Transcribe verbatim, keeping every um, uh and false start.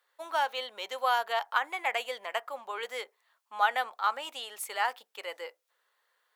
பூங்காவில் மெதுவாக அன்ன நடையில் நடக்கும் பொழுது மனம் அமைதியில் சிலாகிக்கிறது.